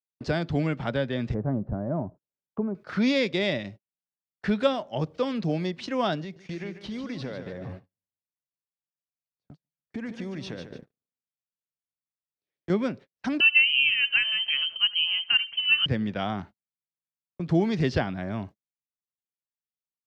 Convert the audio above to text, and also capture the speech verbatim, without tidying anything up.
있잖아요. 도움을 받아야 되는 대상이 있잖아요. 그러면 그에게 그가 어떤 도움이 필요한지 귀를 기울이셔야 돼요. 귀를 기울이셔야 돼요. 여러분 상당히 됩니다. 도움이 되지 않아요.